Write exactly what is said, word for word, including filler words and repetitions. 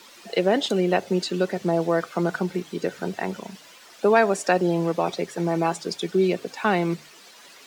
eventually led me to look at my work from a completely different angle. Though I was studying robotics in my master's degree at the time,